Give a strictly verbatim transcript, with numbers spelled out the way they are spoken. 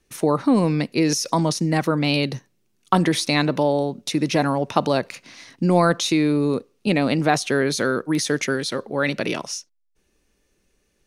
for whom is almost never made understandable to the general public, nor to, you know, investors or researchers or, or anybody else.